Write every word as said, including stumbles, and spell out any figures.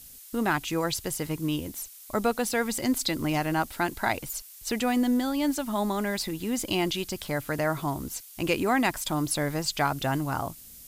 who match your specific needs, or book a service instantly at an upfront price. So join the millions of homeowners who use Angie to care for their homes and get your next home service job done well.